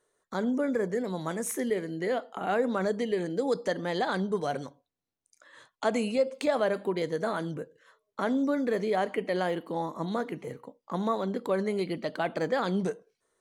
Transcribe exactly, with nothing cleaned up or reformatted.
அன்புன்றது நம்ம மனசிலிருந்து ஆழ் மனதிலிருந்து ஒருத்தர் மேலே அன்பு வரணும். அது இயற்கையாக வரக்கூடியது தான் அன்பு. அன்புன்றது யார்கிட்டலாம் இருக்கும்? அம்மா கிட்ட இருக்கும். அம்மா வந்து குழந்தைங்க கிட்ட காட்டுறது அன்பு.